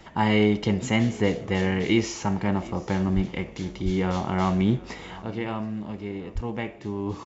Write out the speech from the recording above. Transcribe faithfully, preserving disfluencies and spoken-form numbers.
I can sense that there is some kind of a paranormal activity uh, around me. Okay um okay throwback to